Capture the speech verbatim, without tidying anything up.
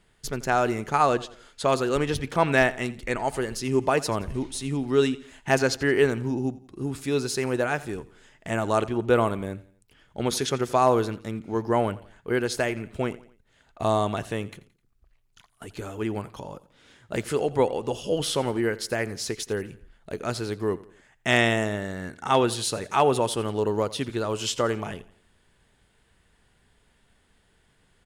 mentality in college. So I was like, let me just become that and, and offer it and see who bites on it, who see who really has that spirit in them, who who who feels the same way that I feel. And a lot of people bid on it, man. Almost six hundred followers, and, and we're growing. We're at a stagnant point, um, I think. Like, uh, what do you want to call it? Like, for, oh, bro, the whole summer we were at stagnant six thirty, like us as a group. And I was just like, I was also in a little rut too because I was just starting my